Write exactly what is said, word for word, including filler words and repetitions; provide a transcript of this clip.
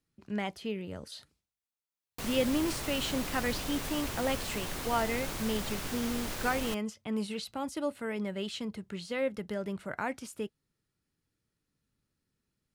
materials. The administration covers heating, electric, water, major cleaning, guardians, and is responsible for renovation to preserve the building for artistic